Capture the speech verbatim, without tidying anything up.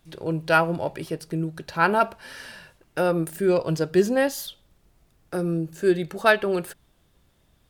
und darum, ob ich jetzt genug getan habe ähm, für unser Business, ähm, für die Buchhaltung und